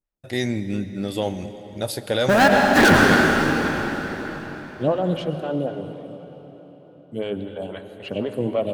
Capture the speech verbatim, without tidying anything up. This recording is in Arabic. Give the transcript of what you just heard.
ايه النظام نفس الكلام ولا؟ لا لا، مش شرط عني يعني. بال- يعني مش هرميكم مبالغ.